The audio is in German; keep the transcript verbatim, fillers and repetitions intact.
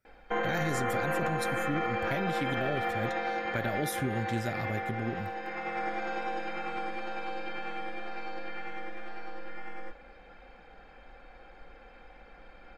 Daher sind Verantwortungsgefühl und peinliche Genauigkeit bei der Ausführung dieser Arbeit geboten.